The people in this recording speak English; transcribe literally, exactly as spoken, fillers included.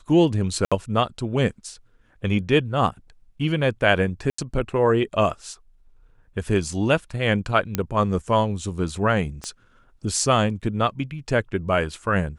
schooled himself not to wince, and he did not, even at that anticipatory us. If his left hand tightened upon the thongs of his reins, the sign could not be detected by his friend.